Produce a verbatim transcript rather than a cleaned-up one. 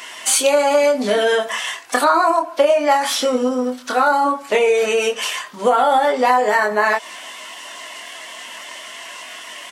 Tremper la soupe, tremper, voilà la main.